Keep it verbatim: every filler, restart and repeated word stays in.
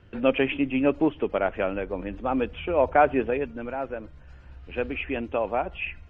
Jednocześnie Dzień Odpustu Parafialnego, więc mamy trzy okazje za jednym razem, żeby świętować.